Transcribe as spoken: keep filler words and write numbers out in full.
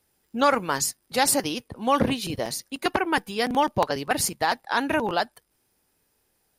Normes, ja s'ha dit, molt rígides i que permetien molt poca diversitat han regulat